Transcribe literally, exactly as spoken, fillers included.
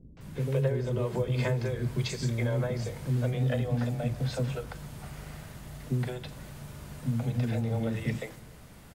But there is a lot of work you can do, which is, you know, amazing. I mean, anyone can make themselves look good. I mean, depending on whether you think